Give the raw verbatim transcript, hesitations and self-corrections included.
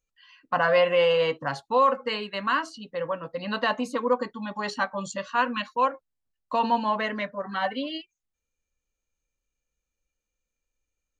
para ver eh, transporte y demás, y, pero bueno, teniéndote a ti seguro que tú me puedes aconsejar mejor cómo moverme por Madrid.